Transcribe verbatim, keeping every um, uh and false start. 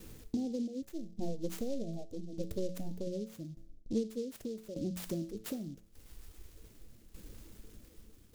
Mother Nature, how the solar apprehended for its operation, which is to a certain extent a change.